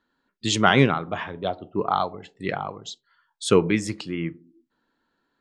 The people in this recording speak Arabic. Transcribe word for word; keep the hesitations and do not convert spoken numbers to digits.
بتجمعيهم على البحر بيعطوا two hours three hours so basically